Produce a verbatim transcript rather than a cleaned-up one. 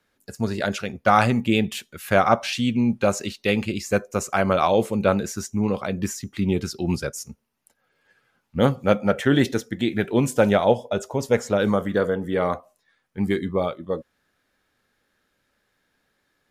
jetzt muss ich einschränken, dahingehend verabschieden, dass ich denke, ich setze das einmal auf und dann ist es nur noch ein diszipliniertes Umsetzen. Ne? Na, natürlich, das begegnet uns dann ja auch als Kurswechsler immer wieder, wenn wir, wenn wir über, über